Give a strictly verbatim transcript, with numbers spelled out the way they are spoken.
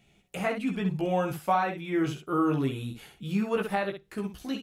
had you been born five years early, you would have had a complete